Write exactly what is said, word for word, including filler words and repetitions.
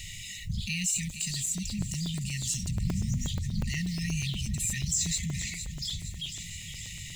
Eerst jokje de voeten, dan beginnen ze te boren en daarna hink je de veldjes omheen.